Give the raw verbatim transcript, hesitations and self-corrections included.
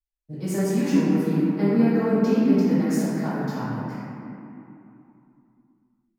is as usual with you, and we are going deep into the next uncovered topic.